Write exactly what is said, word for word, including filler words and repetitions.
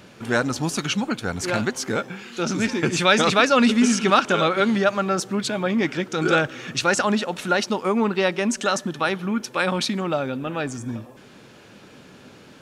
werden. Das musste geschmuggelt werden, das ist ja kein Witz, gell? Das ist richtig. Ich weiß, ich weiß auch nicht, wie sie es gemacht haben, aber irgendwie hat man das Blut scheinbar hingekriegt. Und ja. äh, ich weiß auch nicht, ob vielleicht noch irgendwo ein Reagenzglas mit Weihblut bei Hoshino lagert. Man weiß es nicht.